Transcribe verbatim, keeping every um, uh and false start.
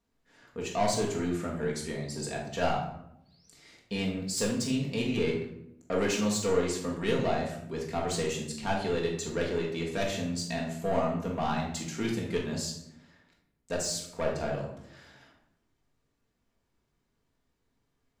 which also drew from her experiences at the job. In seventeen eighty-eight, original stories from real life with conversations calculated to regulate the affections and form the mind to truth and goodness. That's quite a title.